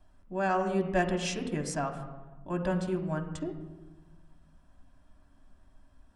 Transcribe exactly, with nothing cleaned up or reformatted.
Well, you'd better shoot yourself, or don't you want to?